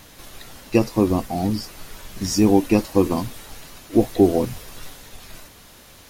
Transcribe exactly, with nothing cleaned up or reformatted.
quatre-vingt-onze, zéro quatre-vingts Courcouronnes